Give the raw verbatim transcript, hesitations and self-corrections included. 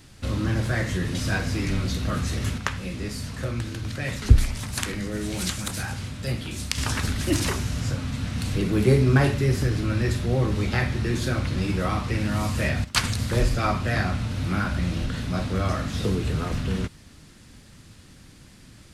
Manufactured inside the city limits of Park City. And this comes into effect January first, twenty-five. Thank you. So, if we didn't make this as a municipal order, we have to do something, either opt in or opt out. Best opt out, in my opinion, like we are. So we can opt in.